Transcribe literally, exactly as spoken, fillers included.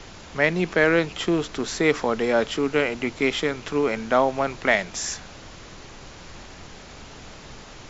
Many parents choose to save for their children's education through endowment plans.